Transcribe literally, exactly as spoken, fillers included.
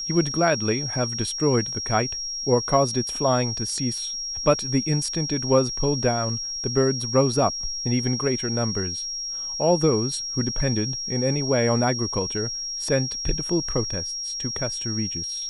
He would gladly have destroyed the kite, or caused its flying to cease, but the instant it was pulled down, the birds rose up in even greater numbers. All those who depended in any way on agriculture sent pitiful protests to Castor Regis.